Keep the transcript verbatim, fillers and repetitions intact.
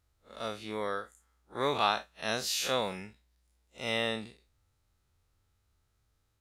of your robot as shown, and